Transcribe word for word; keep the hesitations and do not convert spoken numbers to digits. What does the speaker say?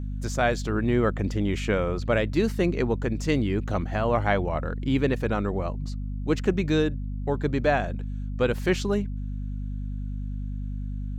decides to renew or continue shows, but I do think it will continue come hell or high water, even if it underwhelms, which could be good or could be bad. But officially,